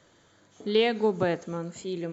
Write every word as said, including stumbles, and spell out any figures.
лего бэтмен фильм